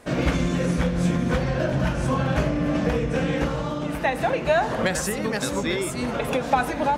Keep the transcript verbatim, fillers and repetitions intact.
Félicitations, les gars. Merci, merci, merci. merci. Est-ce que vous pensez vous rendre